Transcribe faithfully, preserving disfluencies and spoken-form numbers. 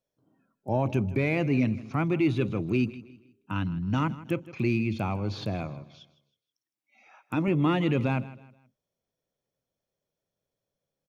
or to bear the infirmities of the weak and not to please ourselves. I'm reminded of that